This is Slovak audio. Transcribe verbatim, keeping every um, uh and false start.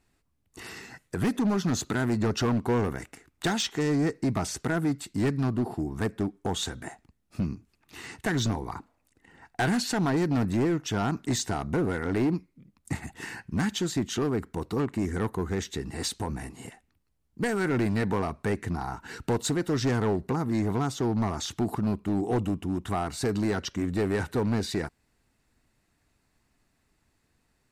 Vetu možno spraviť o čomkoľvek. Ťažké je iba spraviť jednoduchú vetu o sebe. Hm. Tak znova. Raz sa ma jedno dievča, istá Beverly, na čo si človek po toľkých rokoch ešte nespomenie. Beverly nebola pekná, pod svetožiarou plavých vlasov mala spuchnutú, odutú tvár sedliačky v deviatom mesiaci.